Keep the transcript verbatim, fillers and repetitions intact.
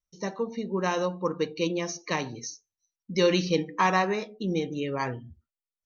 está configurado por pequeñas calles, de origen árabe y medieval.